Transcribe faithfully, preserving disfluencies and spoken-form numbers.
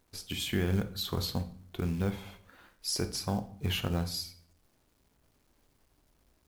Place du Suel, soixante-neuf, sept cents Échallens